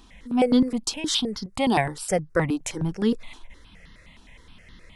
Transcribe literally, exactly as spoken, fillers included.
"An invitation to dinner," said Bertie timidly.